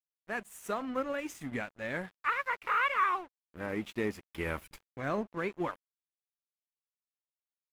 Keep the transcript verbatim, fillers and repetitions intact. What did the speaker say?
That's some little ace you got there. Avocado! Uh, each day's a gift. Well, great work.